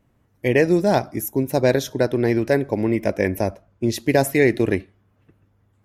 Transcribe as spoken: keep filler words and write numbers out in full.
Eredu da hizkuntza berreskuratu nahi duten komunitateentzat, inspirazio iturri.